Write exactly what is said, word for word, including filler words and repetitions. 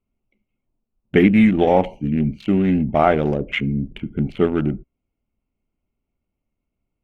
Beatty lost the ensuing by-election to Conservative